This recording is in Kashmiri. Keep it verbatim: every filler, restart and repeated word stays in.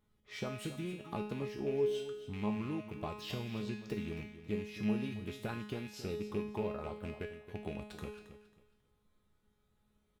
شمس الدین التمش اوس مملوک بادشاہو منٛز ترٛیٚیِم ییٚمۍ شمٲلی ہندوستان کٮ۪ن سٲبقہٕ غور علاقن پٮ۪ٹھ حکوٗمت کٔر۔